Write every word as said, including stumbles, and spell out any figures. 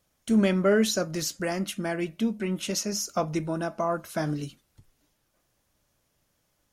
Two members of this branch married two princesses of the Bonaparte family.